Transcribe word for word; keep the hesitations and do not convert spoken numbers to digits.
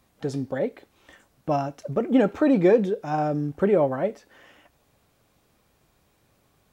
doesn't break, but, but you know, pretty good, um, pretty all right.